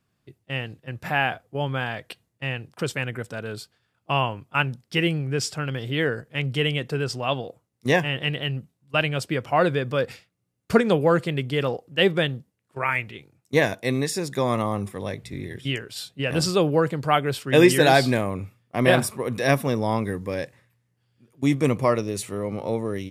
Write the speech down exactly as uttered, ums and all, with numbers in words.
and and Pat Womack and Chris Vandegrift, that is, um, on getting this tournament here and getting it to this level. Yeah. And, and, and letting us be a part of it, but putting the work in to get a, they've been grinding. Yeah. And this has gone on for like two years. Years. Yeah. yeah. This is a work in progress for At years. least that I've known. I mean, yeah. it's definitely longer, but we've been a part of this for over a